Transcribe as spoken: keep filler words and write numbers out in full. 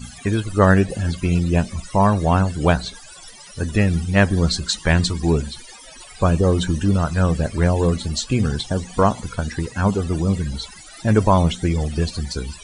It is regarded as being yet a far wild west, a dim, nebulous expanse of woods, by those who do not know that railroads and steamers have brought the country out of the wilderness and abolished the old distances.